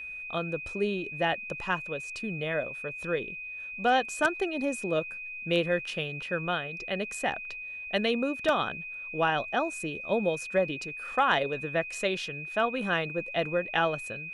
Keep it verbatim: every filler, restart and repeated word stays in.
on the plea that the path was too narrow for three. But something in his look made her change her mind and accept, and they moved on, while Elsie, almost ready to cry with vexation, fell behind with Edward Allison,